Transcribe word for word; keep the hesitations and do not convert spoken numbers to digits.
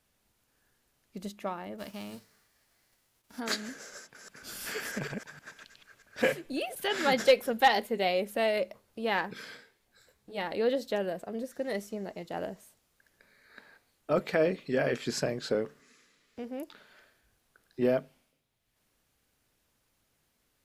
You just drive, okay? Um, you said my jokes are better today, so yeah. Yeah, you're just jealous. I'm just gonna assume that you're jealous. Okay, yeah, if you're saying so. Mm-hmm. Yeah.